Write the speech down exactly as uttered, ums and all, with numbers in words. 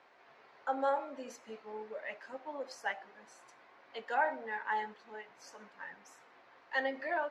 Among these people were a couple of cyclists, a gardener I employed sometimes, and a girl